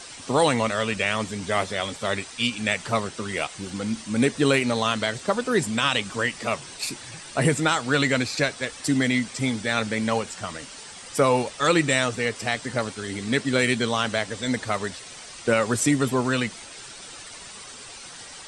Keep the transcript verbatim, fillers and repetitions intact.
throwing on early downs, and Josh Allen started eating that cover three up. He was man- manipulating the linebackers. Cover three is not a great coverage. Like, it's not really going to shut that too many teams down if they know it's coming. So early downs, they attacked the cover three. He manipulated the linebackers in the coverage. The receivers were really